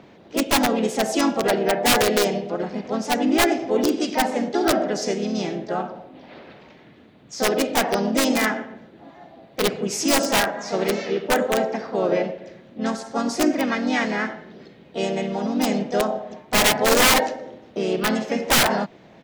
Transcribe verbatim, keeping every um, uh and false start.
Esta movilización por la libertad de Belén, por las responsabilidades políticas en todo el procedimiento, sobre esta condena prejuiciosa sobre el cuerpo de esta joven, nos concentre mañana en el monumento para poder eh, manifestarnos.